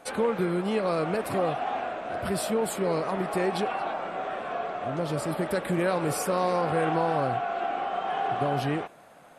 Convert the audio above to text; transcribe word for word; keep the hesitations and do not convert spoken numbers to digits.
Cole de venir mettre la pression sur Armitage. Une image assez spectaculaire mais sans réellement danger.